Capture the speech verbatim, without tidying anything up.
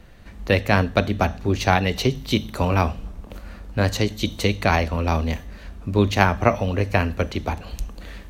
แต่การปฏิบัติบูชาเนี่ยใช้จิตของเรานะใช้จิตใช้กายของเราเนี่ยบูชาพระองค์ด้วยการปฏิบัติ